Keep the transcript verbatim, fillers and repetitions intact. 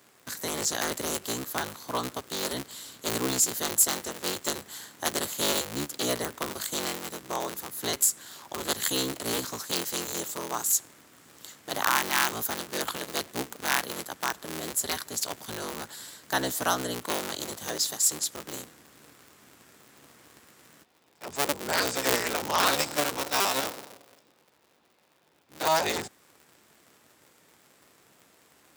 Tijdens de uitreiking van grondpapieren in Ruiz Event Center weten dat de regering niet eerder kon beginnen met het bouwen van flats omdat er geen regelgeving hiervoor was. Bij de aanname van het burgerlijk wetboek waarin het appartementsrecht is opgenomen, kan er verandering komen in het huisvestingsprobleem. En voor de mensen die helemaal niet kunnen betalen, daar is